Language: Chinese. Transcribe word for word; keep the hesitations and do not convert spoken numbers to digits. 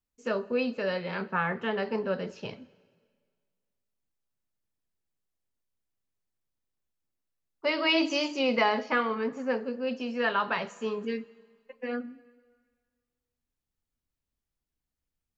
守规则的人反而赚到更多的钱。规规矩矩的，像我们这种规规矩矩的老百姓，就这个